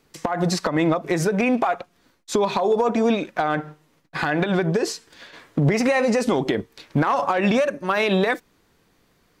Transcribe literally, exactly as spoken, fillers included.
part which is coming up is the green part. So how about you will uh, handle with this? Basically, I will just know, okay, now earlier my left